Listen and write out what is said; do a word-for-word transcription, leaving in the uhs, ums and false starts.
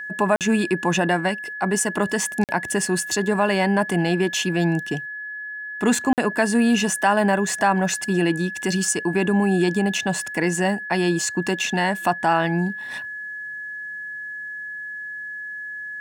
Považují i požadavek, aby se protestní akce soustřeďovaly jen na ty největší viníky. Průzkumy ukazují, že stále narůstá množství lidí, kteří si uvědomují jedinečnost krize a její skutečné, fatální